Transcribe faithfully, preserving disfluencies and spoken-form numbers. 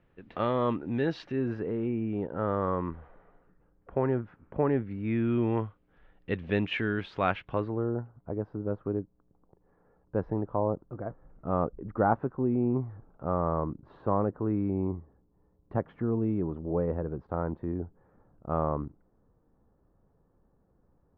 Um, Myst is a um point of point of view adventure slash puzzler, I guess is the best way to best thing to call it. Okay. Uh, graphically, um, sonically, texturally, it was way ahead of its time too. Um,